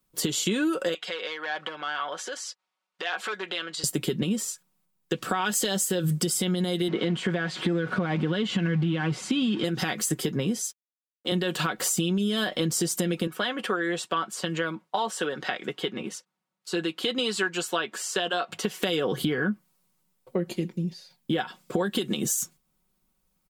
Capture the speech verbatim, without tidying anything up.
tissue, aka rhabdomyolysis. That further damages the kidneys. The process of disseminated intravascular coagulation, or D I C, impacts the kidneys. Endotoxemia and systemic inflammatory response syndrome also impact the kidneys. So the kidneys are just like set up to fail here. Poor kidneys. Yeah, poor kidneys.